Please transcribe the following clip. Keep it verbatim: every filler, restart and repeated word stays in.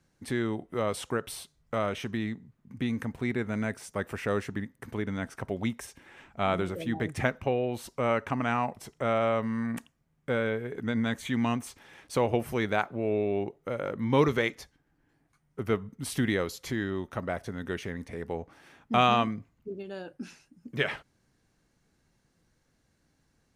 to uh, scripts uh, should be being completed in the next, like for shows, should be completed in the next couple weeks. Uh, there's a few big tent poles uh, coming out um, uh, in the next few months. So hopefully that will uh, motivate the studios to come back to the negotiating table. Mm-hmm. Um, Figured it. Yeah.